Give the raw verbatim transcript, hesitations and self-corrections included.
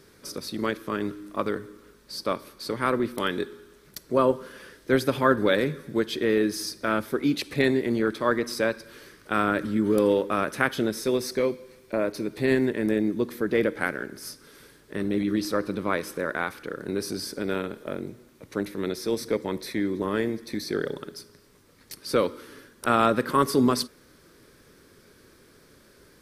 stuff, so you might find other stuff. So how do we find it? Well, there's the hard way, which is uh, for each pin in your target set, uh, you will uh, attach an oscilloscope uh, to the pin and then look for data patterns and maybe restart the device thereafter. And this is an, uh, an, a print from an oscilloscope on two lines, two serial lines. So uh, the console must